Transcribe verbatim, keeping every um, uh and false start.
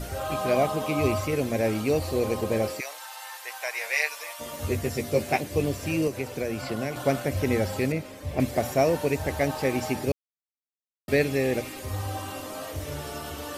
el trabajo que ellos hicieron maravilloso de recuperación de esta área verde, de este sector tan conocido que es tradicional. Cuántas generaciones han pasado por esta cancha de bicicross verde de la